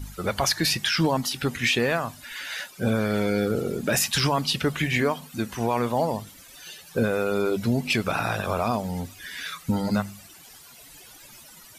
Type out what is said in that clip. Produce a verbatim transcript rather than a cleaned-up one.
bah parce que c'est toujours un petit peu plus cher, euh, bah c'est toujours un petit peu plus dur de pouvoir le vendre. Euh, donc bah voilà, on, on a